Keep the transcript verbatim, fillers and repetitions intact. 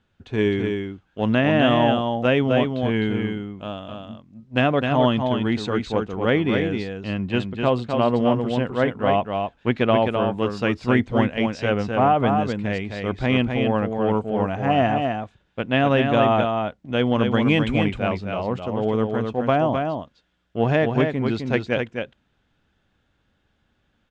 to, well, now, well, now they want, they want to, to uh, now they're now calling, calling to research, to research what the rate, what the rate is, is, and just and because just it's not a one percent rate drop, drop, we could we offer, offer, let's say, three point eight seven five in this case. They're paying four and a quarter, four and a half, but now they've got, they want to bring in twenty thousand dollars to lower their principal balance. Well, heck, we can just take that